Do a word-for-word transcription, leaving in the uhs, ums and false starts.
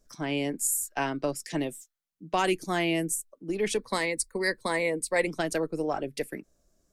clients, um, both kind of body clients, leadership clients, career clients, writing clients. I work with a lot of different